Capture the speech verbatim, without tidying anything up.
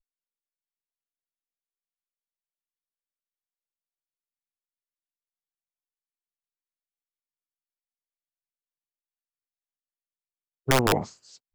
Je vois.